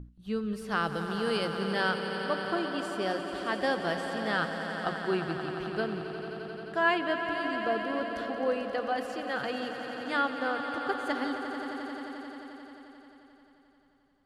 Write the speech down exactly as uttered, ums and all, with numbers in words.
ꯌꯨꯝ ꯁꯥꯕ ꯃꯤꯑꯣꯏ ꯑꯗꯨꯅ ꯃꯈꯣꯏꯒꯤ ꯁꯦꯜ ꯊꯥꯗꯕ ꯑꯁꯤꯅ ꯑꯀꯣꯏꯕꯒꯤ ꯐꯤꯕꯝ ꯀꯥꯏꯕ ꯄꯤꯔꯤꯕ ꯑꯗꯨ ꯊꯧꯑꯣꯏꯗꯕ ꯑꯁꯤꯅ ꯑꯩ ꯌꯥꯝꯅ ꯇꯨꯀꯠꯆꯍꯜꯂꯤ꯫